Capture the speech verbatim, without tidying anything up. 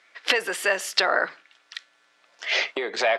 physicist or... You're exactly